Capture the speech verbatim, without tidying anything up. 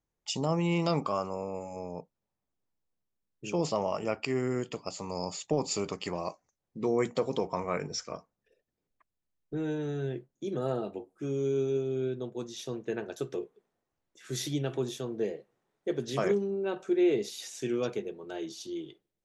ちなみになんかあのー、翔うん。さんは野球とかそのスポーツするときはどういったことを考えるんですか？うーん、今、僕のポジションってなんかちょっと不思議なポジションで、やっぱ自はい。分がプレーするわけでもないし、